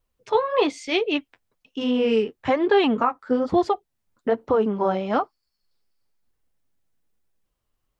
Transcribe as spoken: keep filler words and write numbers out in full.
송미 씨? 이, 이 밴드인가? 그 소속 래퍼인 거예요?